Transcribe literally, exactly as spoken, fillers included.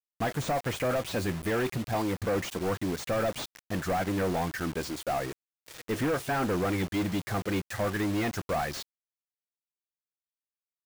Microsoft for Startups has a very compelling approach to working with startups and driving their long-term business value. If you're a founder running a B two B company targeting the enterprise,